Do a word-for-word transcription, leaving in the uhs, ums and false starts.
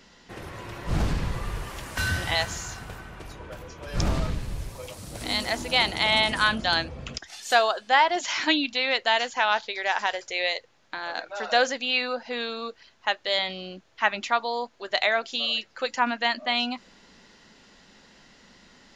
And S. And S again, and I'm done. So that is how you do it. That is how I figured out how to do it. Uh, for those of you who have been having trouble with the arrow key QuickTime event thing,